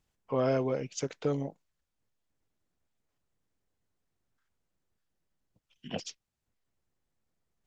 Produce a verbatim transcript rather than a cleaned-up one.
Ouais, ouais, exactement.